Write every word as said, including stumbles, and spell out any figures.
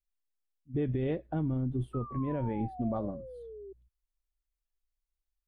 Bebê amando sua primeira vez no balanço.